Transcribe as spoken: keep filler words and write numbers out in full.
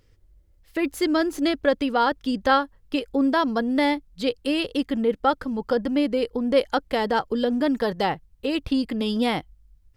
Fitzsimmons ने प्रतिवाद कीता के उं'दा मन्नना ऐ जे एह् इक निरपक्ख मुकद्दमे दे उं'दे हक्कै दा उल्लंघन करदा ऐ, एह् ठीक नेईं ऐ।